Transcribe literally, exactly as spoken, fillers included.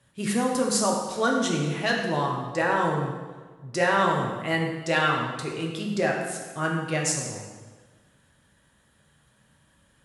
He felt himself plunging headlong down, down, and down to inky depths unguessable.